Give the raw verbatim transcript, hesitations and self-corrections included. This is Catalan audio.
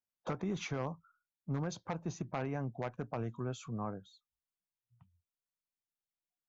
Tot i això, només participaria en quatre pel·lícules sonores.